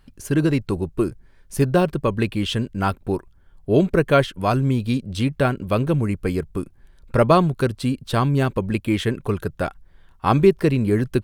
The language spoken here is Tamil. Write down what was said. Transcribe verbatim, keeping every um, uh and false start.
சிறுகதைத் தொகுப்பு சித்தார்த் பப்ளிகேஷன், நாக்பூர். ஓம் பிரகாஷ் வால்மீகி ஜீட்டான் வங்க மொழிபெயர்ப்பு, பிரபா முகர்ஜி சாம்யா பப்ளிகேஷன், கொல்கத்தா. அம்பேத்கரின் எழுத்துக்கள்